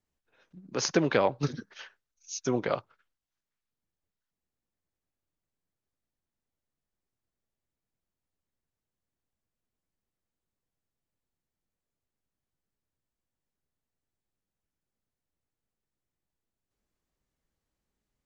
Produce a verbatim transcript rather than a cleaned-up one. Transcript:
Bah, c'était mon cas, hein. C'était mon cas.